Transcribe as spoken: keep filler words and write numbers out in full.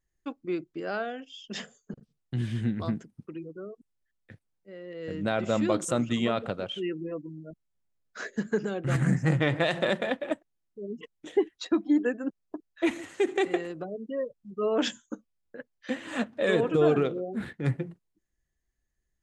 Çok büyük bir yer. Mantık kuruyorum. Ee, Nereden baksan Düşünüyordum. dünya Şubat'a kadar. sayılıyor bunlar. Nereden baksan dünya. Çok iyi dedin. Ee, bence doğru. Evet Doğru doğru. bence.